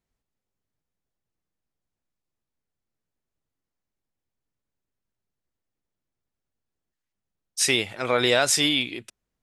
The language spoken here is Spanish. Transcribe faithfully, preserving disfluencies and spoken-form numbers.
Sí, en realidad sí.